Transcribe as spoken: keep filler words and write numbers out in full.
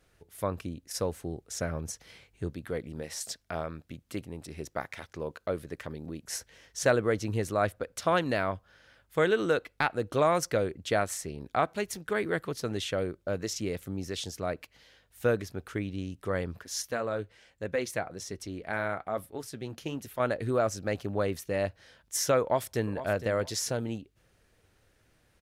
funky, soulful sounds. He'll be greatly missed. Um, be digging into his back catalogue over the coming weeks, celebrating his life. But time now for a little look at the Glasgow jazz scene. I played some great records on the show uh, this year from musicians like Fergus McCready, Graham Costello. They're based out of the city. Uh, I've also been keen to find out who else is making waves there. So often, often uh, there are just so many